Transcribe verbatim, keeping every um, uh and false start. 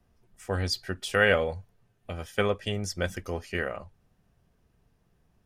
for his portrayal of a Philippines mythical hero.